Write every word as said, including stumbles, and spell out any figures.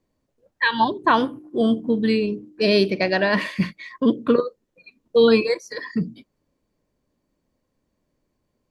A montar um, um clube. Eita, que agora. Um clube. Oi,